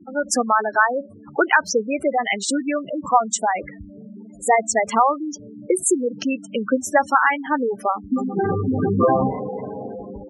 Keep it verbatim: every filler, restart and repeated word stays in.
zur Malerei und absolvierte dann ein Studium in Braunschweig. Seit zweitausend ist sie Mitglied im Künstlerverein Hannover.